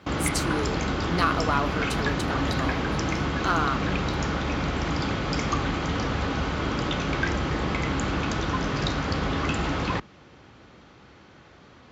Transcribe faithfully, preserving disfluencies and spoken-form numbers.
to not allow her to return home. Um,